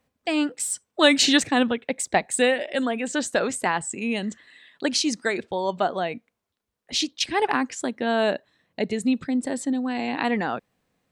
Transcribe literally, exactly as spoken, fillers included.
thanks. Like, she just kind of like expects it, and like it's just so sassy, and like she's grateful, but like she, she kind of acts like a a Disney princess in a way. I don't know.